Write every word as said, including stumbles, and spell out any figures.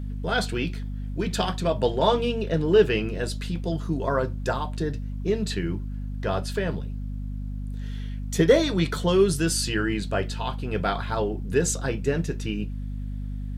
Last week, we talked about belonging and living as people who are adopted into God's family. Today, we close this series by talking about how this identity